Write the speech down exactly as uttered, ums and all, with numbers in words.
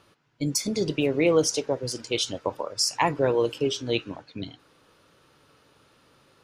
Intended to be a realistic representation of a horse, Agra will occasionally ignore command.